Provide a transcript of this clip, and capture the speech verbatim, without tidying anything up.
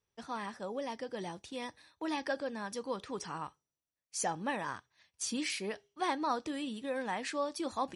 之后啊，和未来哥哥聊天，未来哥哥呢就给我吐槽：小妹儿啊，其实外貌对于一个人来说就好比